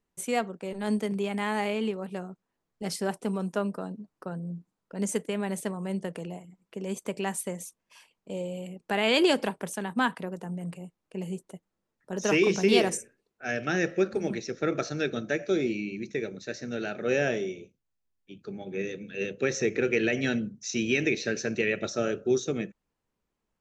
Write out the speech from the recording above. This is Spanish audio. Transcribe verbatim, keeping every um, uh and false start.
porque no entendía nada él y vos lo, le ayudaste un montón con, con, con ese tema en ese momento que le, que le diste clases eh, para él y otras personas más, creo que también que, que les diste, para otros Sí, sí. compañeros. Además después como que se fueron pasando el contacto y viste como se haciendo la rueda y, y como que eh, después eh, creo que el año siguiente, que ya el Santi había pasado de curso, me